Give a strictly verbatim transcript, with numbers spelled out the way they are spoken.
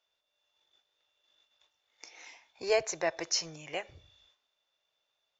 я тебя починили